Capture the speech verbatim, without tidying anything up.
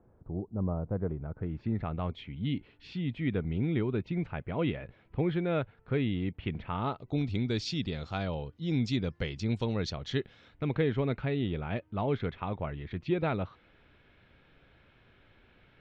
图。那么在这里呢，可以欣赏到曲艺、戏剧的名流的精彩表演，同时呢，可以品茶宫廷的戏点，还有应季的北京风味小吃。那么可以说呢，开业以来，老舍茶馆也是接待了